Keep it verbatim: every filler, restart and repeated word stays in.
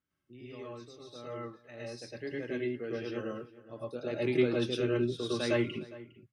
He also served as secretary treasurer of the Agricultural Society.